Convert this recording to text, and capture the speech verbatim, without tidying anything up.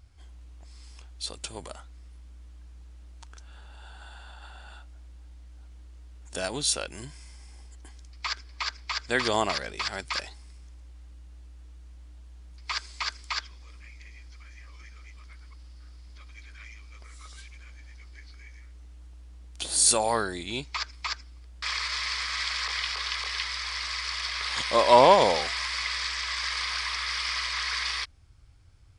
Saltoba. That was sudden. They're gone already, aren't they? Sorry. Uh oh.